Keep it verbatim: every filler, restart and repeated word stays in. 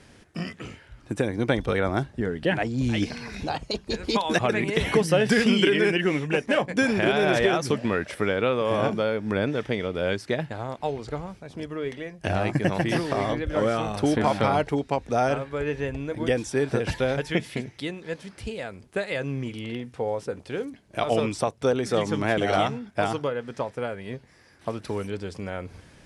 Du tjener ikke noe penger på det greiene? Gjør du ikke? Nei. Nei. Nei. Det kostet fire hundre kroner for billetten, jo. Ja, jeg har solgt merch for dere, og det ble en del penger av det, husker jeg. Ja, alle skal ha. Det er så mye blodigler. Ja, ikke sant. Oh, ja. To papp her, to papp der. Ja, bare renner bort. Genser, tørste. Jeg tror vi fikk inn, vet du, vi tjente en mill på sentrum. Ja, altså, omsatte liksom, liksom hele greia. Ja. Og så bare betalte regninger. Hadde to hundre tusen igjen.